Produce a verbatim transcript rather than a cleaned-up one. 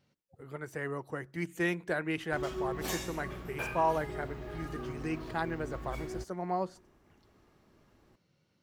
I'm gonna say real quick. Do you think the N B A should have a farming system like baseball, like having use the G League kind of as a farming system almost?